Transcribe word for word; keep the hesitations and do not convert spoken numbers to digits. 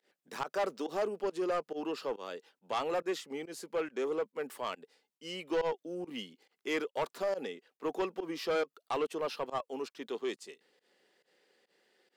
ঢাকার দোহার উপজেলা পৌরসভায় বাংলাদেশ মিউনিসিপ্যাল ডেভেলপমেন্ট ফান্ড ই গ উ রি এর অর্থায়নে প্রকল্প বিষয়ক আলোচনা সভা অনুষ্ঠিত হয়েছে।